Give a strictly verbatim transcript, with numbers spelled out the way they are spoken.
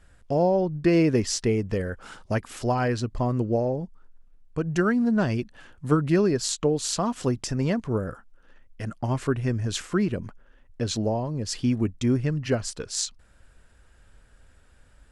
All day they stayed there, like flies upon the wall. But during the night Virgilius stole softly to the emperor, and offered him his freedom as long as he would do him justice.